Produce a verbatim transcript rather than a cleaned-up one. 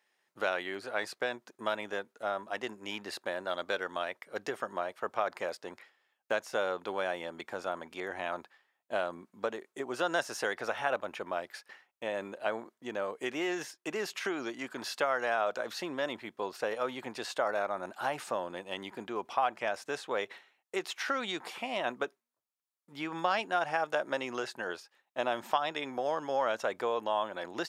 values. I spent money that um, I didn't need to spend on a better mic, a different mic for podcasting. That's uh, the way I am because I'm a gear hound. Um, but it, it was unnecessary because I had a bunch of mics. And, I, you know, it is it is true that you can start out. I've seen many people say, oh, you can just start out on an iPhone and, and you can do a podcast this way. It's true you can, but you might not have that many listeners. And I'm finding more and more as I go along and I listen